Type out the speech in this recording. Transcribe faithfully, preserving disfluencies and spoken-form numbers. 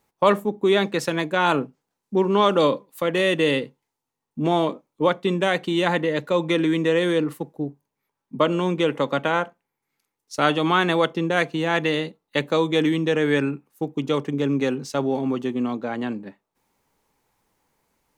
hol fukkuyanke Sénégal ɓurnoɗo fadeede mo wattindaki yahde e kawgel winderewel fukku bannungel to Qatar. Sadio Mane wattindaki yahde e kawgel winderewel fukku jawtungel ngel sabu omo jogino gañande.